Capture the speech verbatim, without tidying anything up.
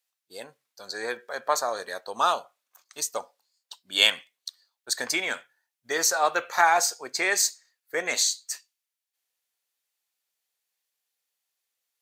Bien, entonces el pasado sería tomado. Listo. Bien. Let's continue. This other past, which is finished.